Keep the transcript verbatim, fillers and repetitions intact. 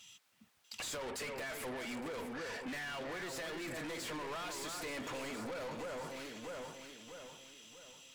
So take that for what you will. Now, where does that leave the Knicks from a roster standpoint? Well, well, well, well.